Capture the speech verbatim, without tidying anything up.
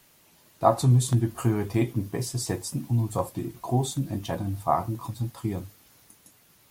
Dazu müssen wir Prioritäten besser setzen und uns auf die großen, entscheidenden Fragen konzentrieren.